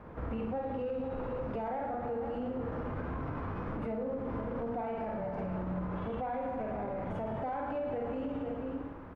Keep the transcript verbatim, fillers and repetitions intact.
People के ग्यारह पत्तों की जरूर उपाय करना चाहिए। उपाय इस प्रकार है। सप्ताह के प्रति